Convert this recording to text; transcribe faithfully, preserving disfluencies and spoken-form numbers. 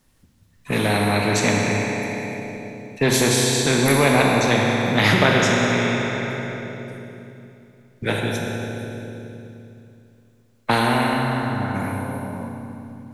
de la más reciente. Sí, es, es, es muy buena, no sé, me parece muy graciosa. Ah,